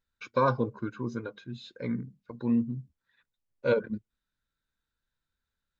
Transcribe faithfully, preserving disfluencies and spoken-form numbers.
Sprache und Kultur sind natürlich eng verbunden. Ähm